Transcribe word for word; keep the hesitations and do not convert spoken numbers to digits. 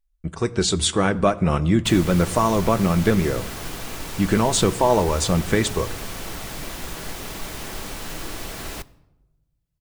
Click the subscribe button on YouTube and the follow button on Vimeo. You can also follow us on Facebook.